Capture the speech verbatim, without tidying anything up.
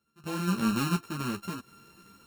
voting and re-recruiting activities.